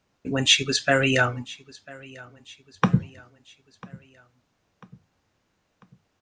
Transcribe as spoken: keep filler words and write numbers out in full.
when she was very young, when she was very young, when she was very young, when she was very young.